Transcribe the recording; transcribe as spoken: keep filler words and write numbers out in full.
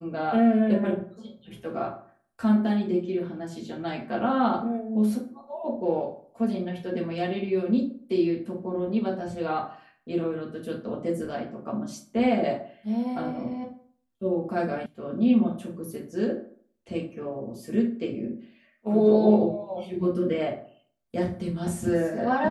がやっぱり個人の人が簡単にできる話じゃないから、うん、こうそこをこう個人の人でもやれるようにっていうところに私がいろいろとちょっとお手伝いとかもして、あのそう海外の人にも直接提供するっていうことを仕事でやってます。